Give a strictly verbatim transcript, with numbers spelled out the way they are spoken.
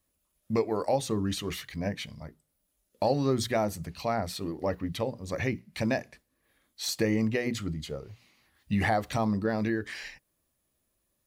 but we're also a resource for connection. Like all of those guys at the class, so like we told them, it was like, hey, connect, stay engaged with each other. You have common ground here.